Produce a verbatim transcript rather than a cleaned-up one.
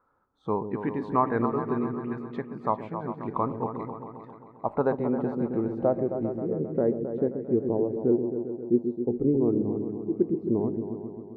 So if it is not enabled, then you just check this option and click on OK. After that, you just need to restart your P C and try to check your PowerShell is opening or not. If it is not,